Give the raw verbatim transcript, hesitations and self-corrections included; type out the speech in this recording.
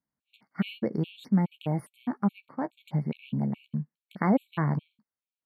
Habe ich mein Bester auf Kurzversicherung gelassen. Drei Fragen.